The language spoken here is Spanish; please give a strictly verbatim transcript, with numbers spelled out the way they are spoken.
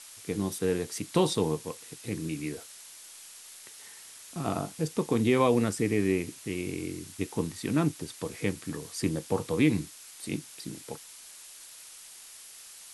que no ser exitoso en mi vida. Uh, esto conlleva una serie de, de, de condicionantes. Por ejemplo, si me porto bien, ¿sí? Si me porto